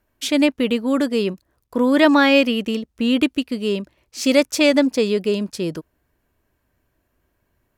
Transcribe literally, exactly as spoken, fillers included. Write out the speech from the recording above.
ഷ്യനെ പിടികൂടുകയും ക്രൂരമായ രീതിയിൽ പീഡിപ്പിക്കുകയും ശിരച്ഛേദം ചെയ്യുകയും ചെയ്തു.